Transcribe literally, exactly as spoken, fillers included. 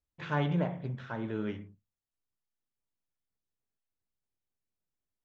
ไทยนี่แหละเพลงไทยเลย